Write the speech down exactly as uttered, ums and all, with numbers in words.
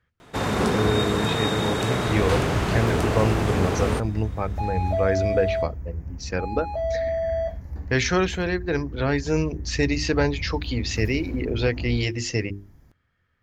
Şeyden olacak iyi olur. Kendi kullandığım durumda zaten bunun farkındayım. Ryzen beş var benim bilgisayarımda. Ya şöyle söyleyebilirim. Ryzen serisi bence çok iyi bir seri. Özellikle yedi seri.